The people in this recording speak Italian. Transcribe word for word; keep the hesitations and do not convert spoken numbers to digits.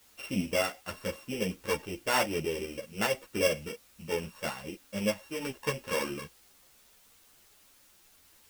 Sida assassina il proprietario del nightclub Bonsai e ne assume il controllo.